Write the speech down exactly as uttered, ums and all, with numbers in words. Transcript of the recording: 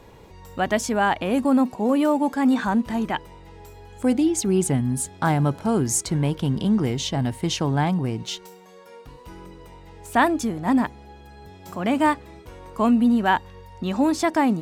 私は英語の公用語化に反対だ。For these reasons, I am opposed to making English an official language. さんじゅうなな、これがコンビニは日本社会に